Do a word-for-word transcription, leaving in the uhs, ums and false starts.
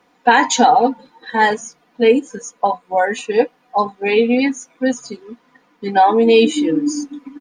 Patchogue has places of worship of various Christian denominations.